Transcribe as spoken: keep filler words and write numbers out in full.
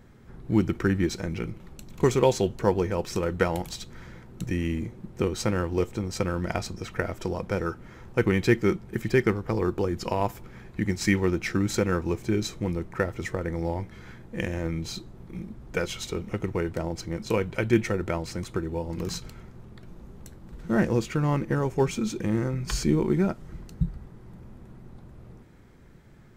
with the previous engine. Of course, it also probably helps that I balanced the the center of lift and the center of mass of this craft a lot better. Like when you take the if you take the propeller blades off, you can see where the true center of lift is when the craft is riding along, and that's just a, a good way of balancing it. So I, I did try to balance things pretty well on this. Alright, let's turn on aero forces and see what we got.